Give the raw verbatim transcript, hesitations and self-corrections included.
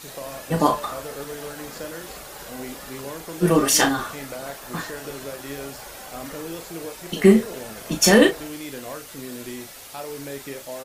やば。うろうろしたな。行く？行っちゃう？